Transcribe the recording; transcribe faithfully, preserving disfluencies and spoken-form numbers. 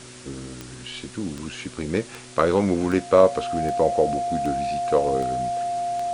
Euh, c'est tout, vous supprimez. Par exemple, vous ne voulez pas, parce que vous n'avez pas encore beaucoup de visiteurs euh,